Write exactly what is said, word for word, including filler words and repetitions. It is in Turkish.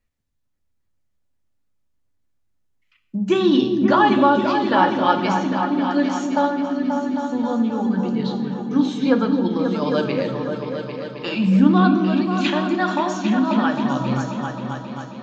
Değil. Galiba Kiril alfabesi Bulgaristan kullanıyor olabilir. Rusya'da kullanıyor olabilir. Ee, Yunanların kendine has Yunan alfabesi.